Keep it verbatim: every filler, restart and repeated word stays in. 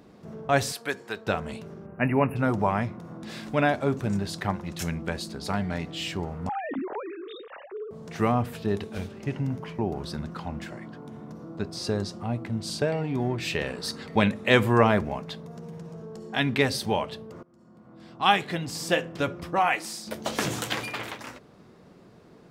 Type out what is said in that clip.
I spit the dummy. And you want to know why? When I opened this company to investors, I made sure my drafted a hidden clause in the contract that says I can sell your shares whenever I want. And guess what? I can set the price.